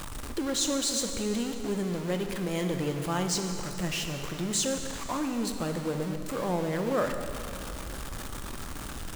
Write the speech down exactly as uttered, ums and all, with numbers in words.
The resources of beauty within the ready command of the advising professional producer are used by the women for all their worth.